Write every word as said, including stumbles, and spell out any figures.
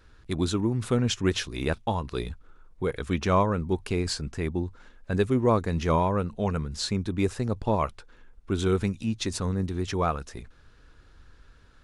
It was a room furnished richly yet oddly, where every jar and bookcase and table, and every rug and jar and ornament seemed to be a thing apart, preserving each its own individuality.